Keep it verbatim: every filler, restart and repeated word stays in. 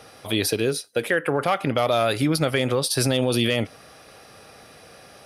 obvious it is. The character we're talking about, uh, he was an evangelist. His name was Evangelist.